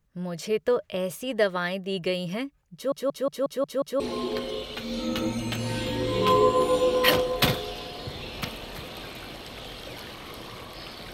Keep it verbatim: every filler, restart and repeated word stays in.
मुझे तो ऐसी दवाएँ दी गई हैं जो जो जो जो जो जो जो